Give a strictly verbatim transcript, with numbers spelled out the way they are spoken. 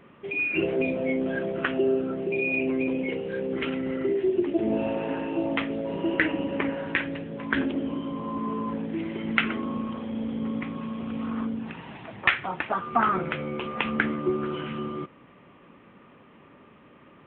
Pa, pa, pa.